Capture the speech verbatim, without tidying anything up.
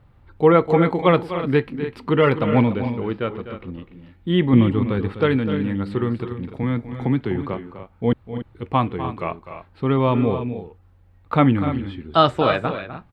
これは米粉からで作られたものですと置いてあったときに、イーブンの状態でふたりの人間がそれを見たときに 米, 米というかパンというか、それはもう神のみの印。あ、そうやな。